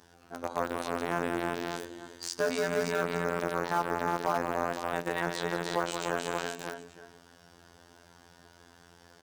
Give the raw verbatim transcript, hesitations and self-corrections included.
and the heart was reality. Study every year whatever happened in the Bible, and then answer the question.